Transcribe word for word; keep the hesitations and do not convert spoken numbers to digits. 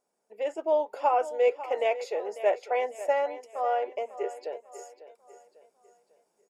Visible cosmic connections that transcend time and distance.